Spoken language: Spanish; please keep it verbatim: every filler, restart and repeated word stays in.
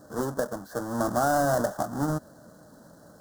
puta, con ser mi mamá, la familia.